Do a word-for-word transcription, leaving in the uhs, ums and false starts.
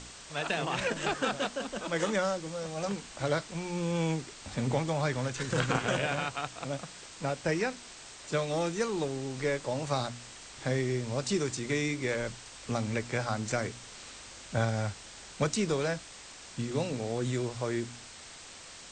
咪真係話，唔係咁樣咁啊！我諗係啦，嗯，用廣東可以講得清楚啲嘅，係咪？嗱，第一就我一路嘅講法係我知道自己嘅能力嘅限制。誒、呃，我知道咧，如果我要去